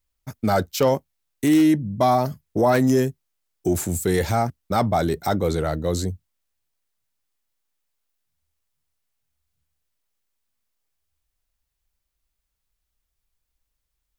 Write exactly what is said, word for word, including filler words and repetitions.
na-achọ ịbawanye ofufe ha n'abalị a gọziri agọzi.